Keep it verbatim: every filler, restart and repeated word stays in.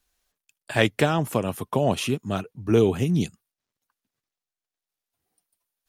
Hy kaam foar in fakânsje mar bleau hingjen.